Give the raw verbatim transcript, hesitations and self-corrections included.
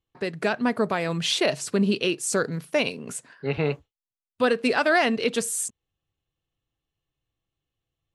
gut microbiome shifts when he ate certain things. Mm-hmm. But at the other end, it just